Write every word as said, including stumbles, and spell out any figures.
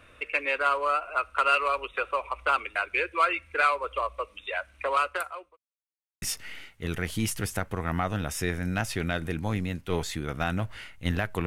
كنراوة قرار أبو سياسة وحفتها مليار وهي كراوة بتوافق مليار كواتا أو. El registro está programado en la sede nacional del Movimiento Ciudadano en la colonia